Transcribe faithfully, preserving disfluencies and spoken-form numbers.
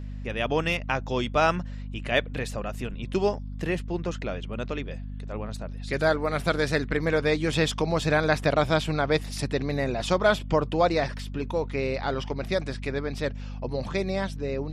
de Abone, Acoipam y C A E P Restauración. Y tuvo tres puntos claves. Bonet Olive, ¿qué tal? Buenas tardes. ¿Qué tal? Buenas tardes. El primero de ellos es cómo serán las terrazas una vez se terminen las obras. Portuaria explicó que a los comerciantes que deben ser homogéneas, de un